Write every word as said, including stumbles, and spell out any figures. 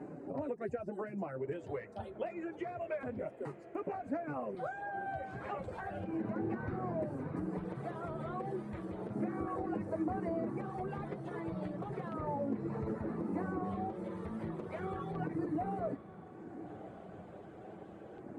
Oh, I look like Jonathan Brandmeier with his wig. Ladies and gentlemen, the Buzzhounds! Go like the money, go like the dream, go, go, go like the love.